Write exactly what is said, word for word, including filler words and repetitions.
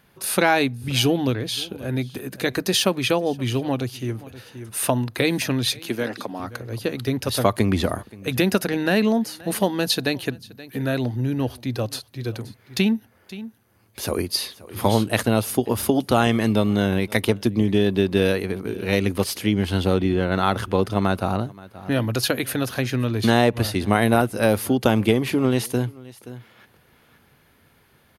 vrij bijzonder is. En ik, kijk, het is sowieso al bijzonder dat je van gamejournalistiek je werk kan maken. Weet je, ik denk dat er, fucking bizar. Ik denk dat er in Nederland, hoeveel mensen denk je in Nederland nu nog die dat, die dat doen? Tien? Tien? Zoiets. Gewoon echt inderdaad full, fulltime. En dan, uh, kijk, je hebt natuurlijk nu de, de, de redelijk wat streamers en zo die er een aardige boterham uithalen. Ja, maar dat zou, ik vind dat geen journalist. Nee, precies. Maar inderdaad, uh, fulltime gamejournalisten.